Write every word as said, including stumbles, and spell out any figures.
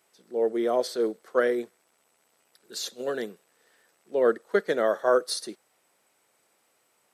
Lord, we also pray this morning, Lord, quicken our hearts to